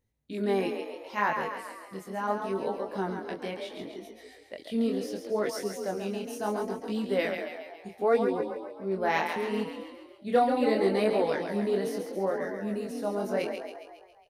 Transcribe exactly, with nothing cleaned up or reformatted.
You make habits. This is how you overcome addictions. That you need a support system. You need someone to be there before you relapse. You need, you don't need an enabler. You need a supporter. You need someone's like,